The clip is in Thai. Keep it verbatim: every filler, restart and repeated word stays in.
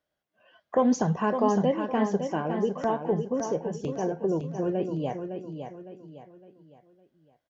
กรมสรรพากรได้มีการศึกษาและวิเคราะห์กลุ่มผู้เสียภาษีแต่ละกลุ่มโดยละเอียด